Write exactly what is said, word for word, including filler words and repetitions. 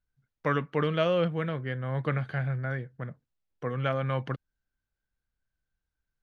Por, por un lado es bueno que no conozcas a nadie. Bueno, por un lado no, por